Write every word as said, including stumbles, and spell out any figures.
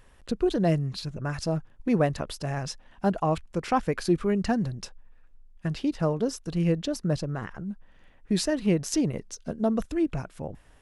To put an end to the matter, we went upstairs and asked the traffic superintendent, and he told us that he had just met a man who said he had seen it at number three platform.